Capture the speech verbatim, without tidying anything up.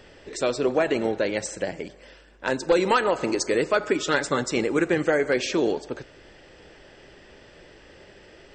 Because I was at a wedding all day yesterday. And, well, you might not think it's good. If I preached on Acts nineteen, it would have been very, very short, because